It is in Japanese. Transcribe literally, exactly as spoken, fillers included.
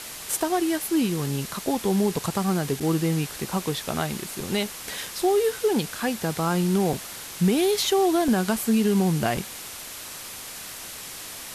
伝わりやすいように書こうと思うとカタカナでゴールデンウィークって書くしかないんですよね。そういう風に書いた場合の名称が長すぎる問題。